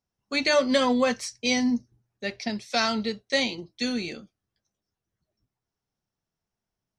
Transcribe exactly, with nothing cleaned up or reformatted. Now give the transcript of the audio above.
We don't know what's in the confounded thing, do you?